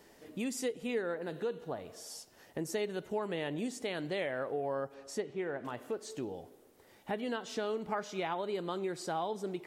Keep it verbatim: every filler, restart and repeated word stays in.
You sit here in a good place and say to the poor man, you stand there or sit here at my footstool. Have you not shown partiality among yourselves and become